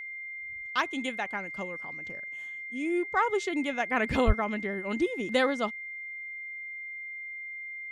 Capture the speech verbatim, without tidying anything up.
I can give that kind of color commentary. You probably shouldn't give that kind of color commentary on T V. There was a